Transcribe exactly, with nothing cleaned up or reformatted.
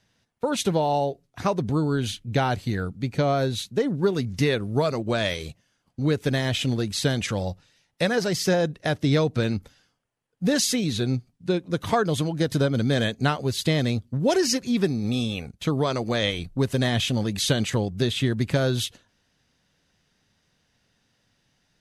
First of all, how the Brewers got here, because they really did run away with the National League Central. And as I said at the open, this season, the, the Cardinals, and we'll get to them in a minute, notwithstanding, what does it even mean to run away with the National League Central this year? Because